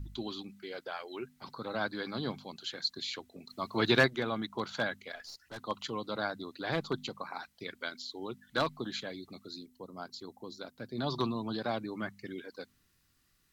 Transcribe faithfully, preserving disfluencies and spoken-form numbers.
utózunk például, akkor a rádió egy nagyon fontos eszköz sokunknak. Vagy reggel, amikor felkelsz, bekapcsolod a rádiót, lehet, hogy csak a háttérben szól, de akkor is eljutnak az információk hozzá. Tehát én azt gondolom, hogy a rádió megkerülhetetlen